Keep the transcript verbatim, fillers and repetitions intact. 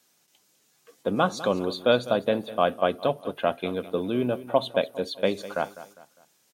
The Mascon was first identified by Doppler tracking of the Lunar Prospector spacecraft.